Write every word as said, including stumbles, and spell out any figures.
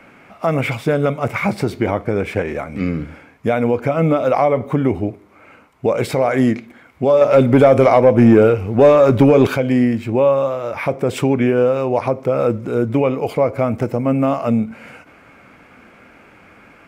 أنا شخصيا لم أتحسس بهكذا شيء يعني م. يعني وكأن العالم كله وإسرائيل والبلاد العربية ودول الخليج وحتى سوريا وحتى الدول الأخرى كانت تتمنى أن